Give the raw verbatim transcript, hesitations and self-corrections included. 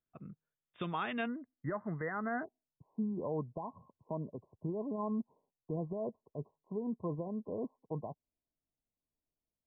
Zum einen Jochen Werne, C E O Dach von Experion, der selbst extrem präsent ist und